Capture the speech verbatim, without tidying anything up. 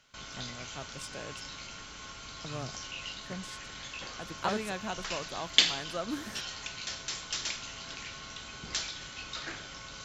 Animal Card bestellt. Aber sonst... Also Animal Card ist bei uns auch gemeinsam.